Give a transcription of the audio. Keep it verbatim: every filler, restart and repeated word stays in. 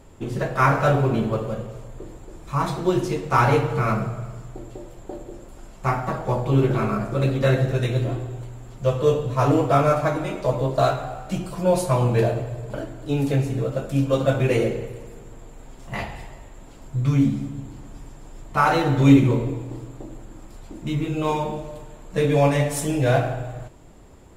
সেটা কার কার উপর নির্ভর করে। ফার্স্ট বলছে তারের টান, তারটা কত জোরে টানা আছে, মানে গিটারের ক্ষেত্রে দেখে যাও যত ভালো টানা থাকবে তত তার তীক্ষ্ণ সাউন্ড বেরাবে, মানে ইন্টেন্সিটি অর্থাৎ তীব্রতা বেড়ে যাবে। এক দুই তারের দৈর্ঘ্য, বিভিন্ন দেখবে অনেক সিঙ্গার